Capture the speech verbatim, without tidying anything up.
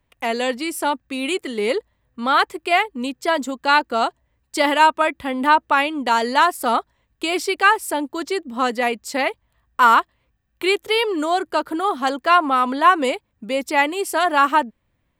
Allergy सँ पीड़ित लेल माथकेँ नीचा झुका कऽ चेहरा पर ठंढा पानि डालला सँ केशिका संकुचित भऽ जाइत छै आ कृत्रिम नोर कखनो हल्का मामलामे बेचैनी सँ राहत।